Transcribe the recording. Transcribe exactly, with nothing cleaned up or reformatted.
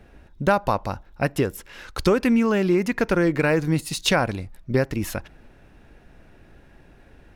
«Да, папа. Отец. Кто эта милая леди, которая играет вместе с Чарли?» Беатриса.